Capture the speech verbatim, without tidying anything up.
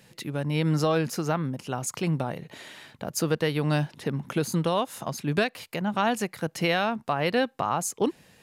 übernehmen soll, zusammen mit Lars Klingbeil. Dazu wird der junge Tim Klüssendorf aus Lübeck Generalsekretär. Beide, Bas und